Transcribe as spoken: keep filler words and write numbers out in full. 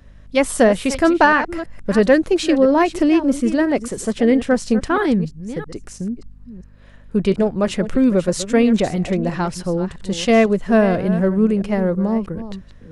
Yes, sir, she's come back, but I don't think she will like to leave Missus Lennox at such an interesting time, said Dixon, who did not much approve of a stranger entering the household to share with her in her ruling care of Margaret.